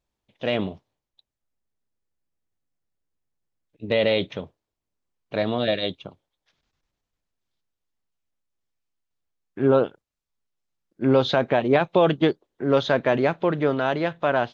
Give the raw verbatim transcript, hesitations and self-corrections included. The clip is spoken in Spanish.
Extremo, derecho, extremo derecho. Lo, lo sacarías por, Yo- lo sacarías por John Arias para